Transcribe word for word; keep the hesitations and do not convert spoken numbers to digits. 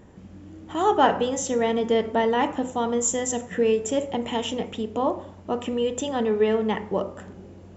how about being serenaded by live performances of creative and passionate people while commuting on the rail network